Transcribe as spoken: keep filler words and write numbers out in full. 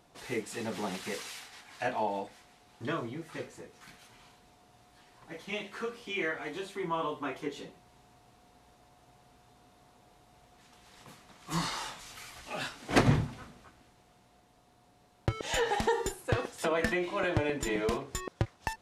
pigs in a blanket at all. No, you fix it. I can't cook here. I just remodeled my kitchen. so, so I think what I'm gonna do